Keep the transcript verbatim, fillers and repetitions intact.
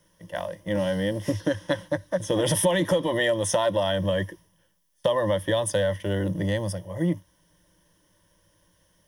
in Cali. You know what I mean? So there's a funny clip of me on the sideline, like, Summer, my fiance, after the game was like, what are you